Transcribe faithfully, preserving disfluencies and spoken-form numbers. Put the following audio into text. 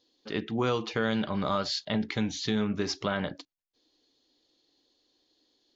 it will turn on us and consume this planet.